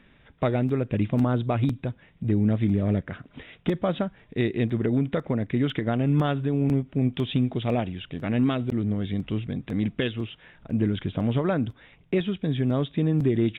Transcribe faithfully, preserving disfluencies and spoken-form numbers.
pagando la tarifa más bajita de un afiliado a la caja. ¿Qué pasa eh, en tu pregunta con aquellos que ganan más de uno punto cinco salarios, que ganan más de los novecientos veinte mil pesos de los que estamos hablando? Esos pensionados tienen derecho